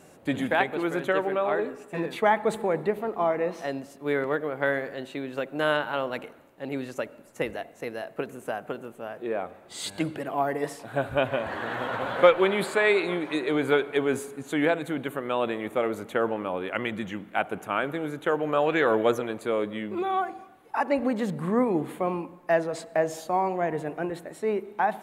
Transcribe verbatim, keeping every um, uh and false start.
Did you think it was a terrible melody? And the track was for a different artist. And we were working with her, and she was just like, nah, I don't like it. And he was just like, save that, save that, put it to the side, put it to the side. Yeah. Stupid artist. But when you say you, it was a, it was, so you had it to a different melody and you thought it was a terrible melody. I mean, did you at the time think it was a terrible melody, or wasn't it until you? No, I think we just grew from as a, as songwriters and understand. See, I